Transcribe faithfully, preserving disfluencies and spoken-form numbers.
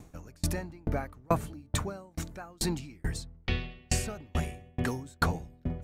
extending back roughly twelve thousand years, suddenly goes cold.